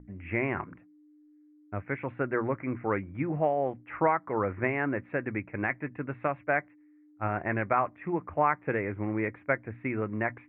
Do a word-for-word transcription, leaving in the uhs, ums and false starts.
jammed. Officials said they're looking for a U-Haul truck or a van that's said to be connected to the suspect. Uh, and about two o'clock today is when we expect to see the next